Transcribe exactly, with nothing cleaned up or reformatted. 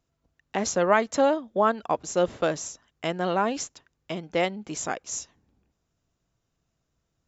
As a writer, one observes first, analyses, and then decides.